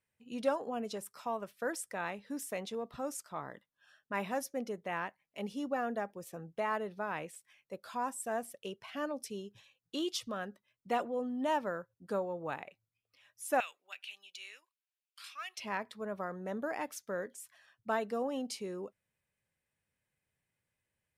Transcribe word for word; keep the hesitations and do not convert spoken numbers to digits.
You don't want to just call the first guy who sends you a postcard. My husband did that, and he wound up with some bad advice that costs us a penalty each month that will never go away. So, what can you do? Contact one of our member experts by going to